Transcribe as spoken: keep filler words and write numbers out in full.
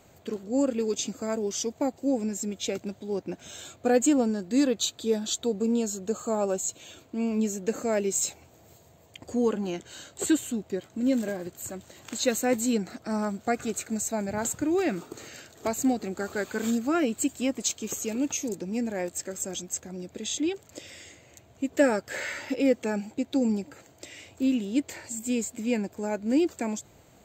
Горли очень хороший, упаковано замечательно, плотно. Проделаны дырочки, чтобы не задыхалось, не задыхались корни. Все супер, мне нравится. Сейчас один э, пакетик мы с вами раскроем. Посмотрим, какая корневая, этикеточки все. Ну, чудо, мне нравится, как саженцы ко мне пришли. Итак, это питомник Элит. Здесь две накладные, потому что